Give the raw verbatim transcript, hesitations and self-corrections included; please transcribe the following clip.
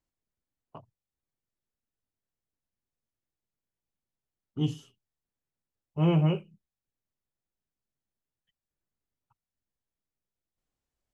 Isso. Uhum.